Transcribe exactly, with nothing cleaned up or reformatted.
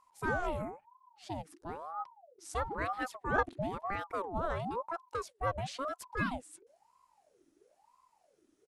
Sire, she explained, someone has robbed me of my good wine and put this rubbish in its place.